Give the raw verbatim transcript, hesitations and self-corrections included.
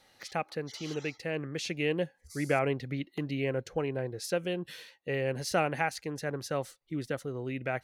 top ten team in the Big Ten, Michigan, rebounding to beat Indiana twenty-nine to seven. And Hassan Haskins had himself, he was definitely the lead back